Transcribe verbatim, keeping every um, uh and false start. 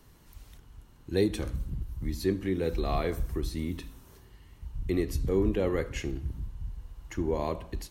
Later, we simply let life proceed in its own direction toward its